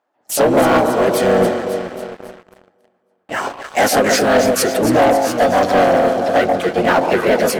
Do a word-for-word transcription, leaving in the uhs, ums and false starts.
Sommer heute, ja, erst habe ich schon was zu tun gehabt, dann hat er drei gute Dinge abgewehrt, also